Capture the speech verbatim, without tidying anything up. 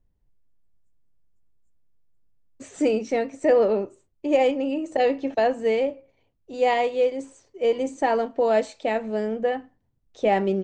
Sim, tinham que ser loucos. E aí ninguém sabe o que fazer. E aí eles, eles falam, pô, acho que a Wanda, que é a menina.